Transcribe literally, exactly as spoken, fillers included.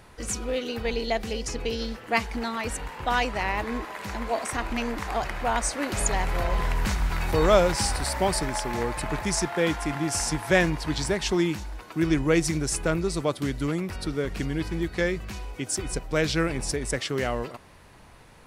It's really, really lovely to be recognised by them and what's happening at grassroots level. For us to sponsor this award, to participate in this event, which is actually really raising the standards of what we're doing to the community in the U K, it's, it's a pleasure. It's, it's actually our